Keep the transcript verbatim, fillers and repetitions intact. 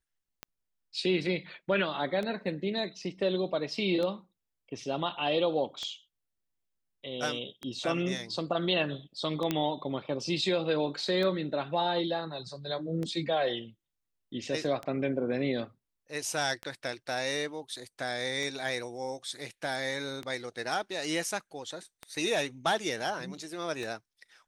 Sí, sí. Bueno, acá en Argentina existe algo parecido que se llama Aerobox. Tam- Eh, y son, También. son también, son como, como ejercicios de boxeo mientras bailan al son de la música y, y se hace Eh, bastante entretenido. exacto, está el Taebox, está el Aerobox, está el bailoterapia y esas cosas. Sí, hay variedad, hay muchísima variedad.